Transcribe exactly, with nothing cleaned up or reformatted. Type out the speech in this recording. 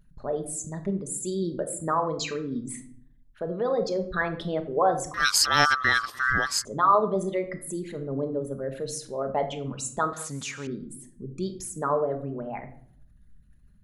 place, nothing to see but snow and trees. For the village of Pine Camp was and all the visitor could see from the windows of her first floor bedroom were stumps and trees, with deep snow everywhere.